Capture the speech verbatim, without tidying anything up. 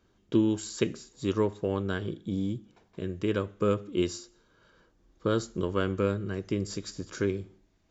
two six zero four nine E and Date of birth IS First November nineteen sixty three